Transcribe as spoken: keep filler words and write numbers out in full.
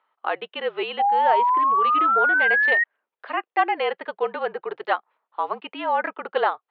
அடிக்கிற வெயிலுக்கு ஐஸ்கிரீம் உருகிடுமோன்னு நினைச்சேன். கரெக்டான நேரத்துக்கு கொண்டு வந்து கொடுத்துட்டான். அவன்கிட்டயே ஆர்டர் கொடுக்கலாம்.